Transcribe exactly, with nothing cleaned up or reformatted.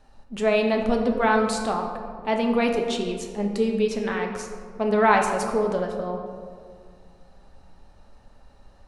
Drain and put the brown stock, adding grated cheese and two beaten eggs when the rice has cooled a little.